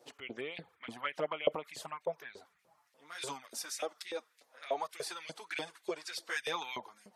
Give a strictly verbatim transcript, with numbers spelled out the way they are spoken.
de perder, mas a gente vai trabalhar para que isso não aconteça. E mais uma, você sabe que há uma torcida muito grande para o Corinthians perder logo, né?